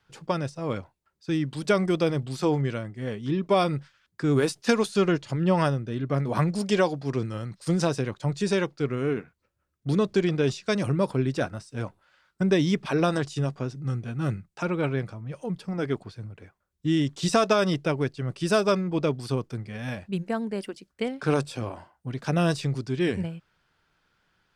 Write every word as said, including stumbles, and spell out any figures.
초반에 싸워요. 그래서 이 무장교단의 무서움이라는 게 일반 그 웨스테로스를 점령하는데 일반 왕국이라고 부르는 군사 세력, 정치 세력들을 무너뜨린다는 시간이 얼마 걸리지 않았어요. 근데 이 반란을 진압하는 데는 타르가렌 가문이 엄청나게 고생을 해요. 이 기사단이 있다고 했지만 기사단보다 무서웠던 게 민병대 조직들. 그렇죠. 우리 가난한 친구들이 네.